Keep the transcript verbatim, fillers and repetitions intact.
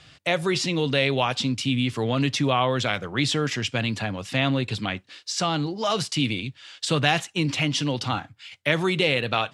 every single day watching T V for one to two hours, either research or spending time with family, because my son loves T V. So that's intentional time. Every day at about